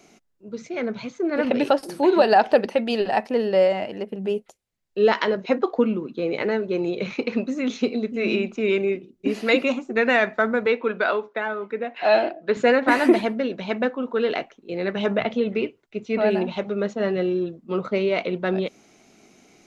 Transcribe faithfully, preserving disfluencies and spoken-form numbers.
بصي انا بحس ان انا بتحبي بقيت فاست فود بحب. ولا اكتر بتحبي الاكل اللي اللي في البيت؟ لا انا بحب كله يعني، انا يعني بصي اللي اللي مم. ت- يعني يسمعي كده يحس ان انا فاهمه باكل بقى وبتاع وكده. آه. بس انا فعلا بحب ال- بحب اكل كل الاكل يعني، انا بحب اكل البيت كتير يعني، وانا بحب مثلا الملوخيه، الباميه،